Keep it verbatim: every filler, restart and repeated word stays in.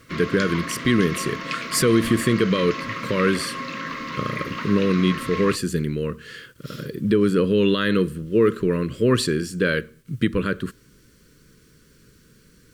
that we haven't experienced yet. So if you think about cars, uh, no need for horses anymore. Uh, there was a whole line of work around horses that people had to